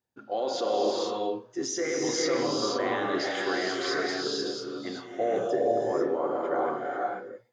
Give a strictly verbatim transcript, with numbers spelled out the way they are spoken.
Also, disabled some of Urbana's tram systems and halted automotive traffic.